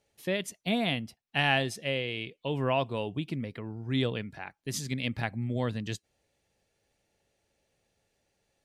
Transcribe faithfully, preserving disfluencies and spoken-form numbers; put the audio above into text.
fits. And as a overall goal, we can make a real impact. This is going to impact more than just